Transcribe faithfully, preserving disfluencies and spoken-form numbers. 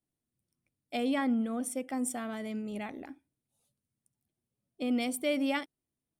Ella no se cansaba de mirarla. En este día